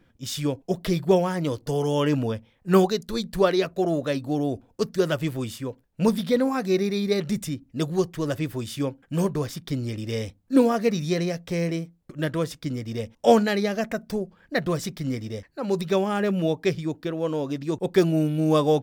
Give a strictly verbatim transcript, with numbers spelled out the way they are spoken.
icio ukiigua wanyotoro rimwe no gitwa itua ria kuruga iguru utue thabibu icio muthige ni wagiriire nditi niguo utue thabibu icio no ndwacikinyirire ni wageririe ria keri na ndwacikinyirire ona ria gatatu na ndwacikinyirire na muthiga waremwo ukihiukirwo no githio uking'ung'uaga